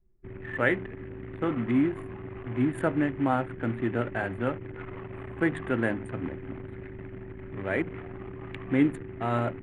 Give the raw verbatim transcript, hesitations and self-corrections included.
right? So these these subnet masks consider as a fixed length subnet mask, right? Means uh,